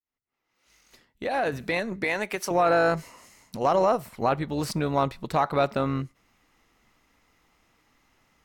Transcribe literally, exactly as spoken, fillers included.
Yeah, it's a band band that gets a lot of a lot of love. A lot of people listen to them. A lot of people talk about them.